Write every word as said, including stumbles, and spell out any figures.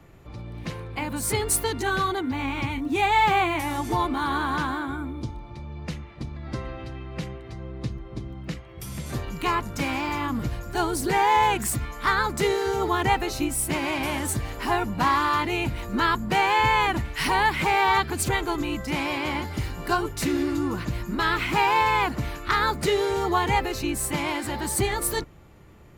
Ever since the dawn of man, yeah, woman. Goddamn those legs, I'll do whatever she says. Her body, my bed, her hair could strangle me dead. Go to my head, I'll do whatever she says. Ever since the